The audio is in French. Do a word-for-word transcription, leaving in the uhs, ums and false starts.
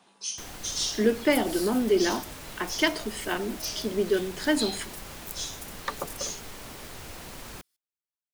Le père de Mandela a quatre femmes qui lui donnent treize enfants.